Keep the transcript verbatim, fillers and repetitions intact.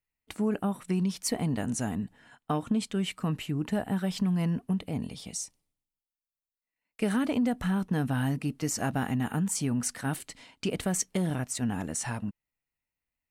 wohl auch wenig zu ändern sein, auch nicht durch Computererrechnungen und Ähnliches. Gerade in der Partnerwahl gibt es aber eine Anziehungskraft, die etwas Irrationales haben.